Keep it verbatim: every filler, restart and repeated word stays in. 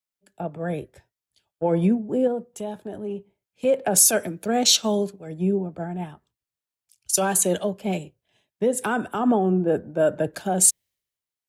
a break, or you will definitely hit a certain threshold where you will burn out. So I said, okay, this I'm I'm on the the the cusp